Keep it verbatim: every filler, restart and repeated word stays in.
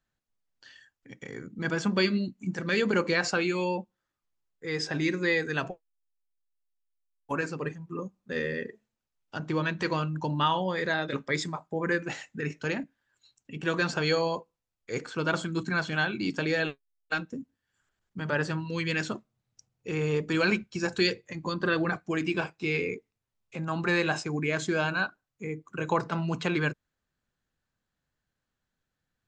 Eh, me parece un país intermedio, pero que ha sabido eh, salir de, de la pobreza, por ejemplo. De- antiguamente con, con Mao era de los países más pobres de, de la historia y creo que han sabido explotar su industria nacional y salir adelante. Me parece muy bien eso. Eh, pero igual quizás estoy en contra de algunas políticas que en nombre de la seguridad ciudadana eh, recortan muchas libertades.